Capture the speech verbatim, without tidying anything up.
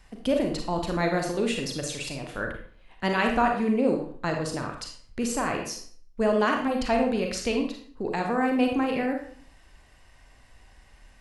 I didn't alter my resolutions, Mister Sanford, and I thought you knew I was not. Besides, will not my title be extinct, whoever I make my heir?